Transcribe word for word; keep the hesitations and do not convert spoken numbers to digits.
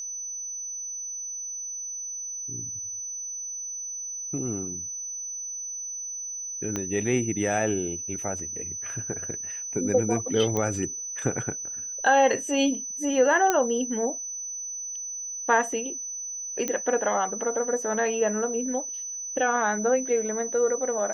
Hmm, Bueno, yo elegiría el, el fácil, eh. Tener un empleo fácil. A ver, si, si yo gano lo mismo, fácil, y tra- pero trabajando por otra persona y gano lo mismo, trabajando increíblemente duro por ahora.